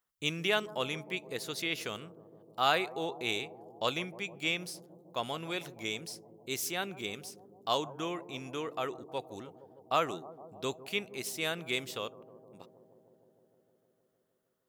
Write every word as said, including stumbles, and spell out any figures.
Indian Olympic association (আই অ' এ) Olympic games, Commonwealth games, Asian games (outdoor, indoor আৰু উপকূল) আৰু দক্ষিণ এছিয়ান গেমছত